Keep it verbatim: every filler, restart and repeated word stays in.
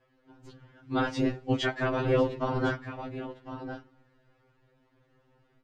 Máte očakávanie od Pána, od Pána.